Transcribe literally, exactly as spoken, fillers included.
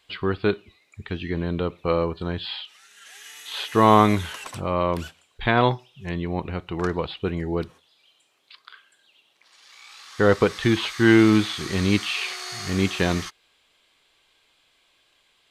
It's worth it because you're going to end up uh, with a nice strong um, panel, and you won't have to worry about splitting your wood. Here I put two screws in each in each end.